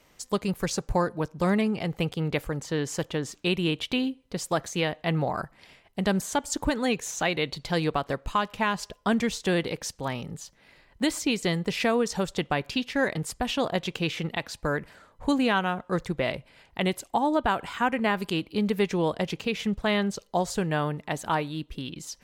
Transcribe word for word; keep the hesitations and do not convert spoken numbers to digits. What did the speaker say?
looking for support with learning and thinking differences such as A D H D, dyslexia, and more. And I'm subsequently excited to tell you about their podcast, Understood Explains. This season, the show is hosted by teacher and special education expert Juliana Urtubey, and it's all about how to navigate individual education plans, also known as I E Ps.